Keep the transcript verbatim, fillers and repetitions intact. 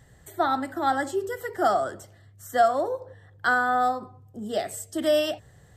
Pharmacology difficult. So, uh, yes, today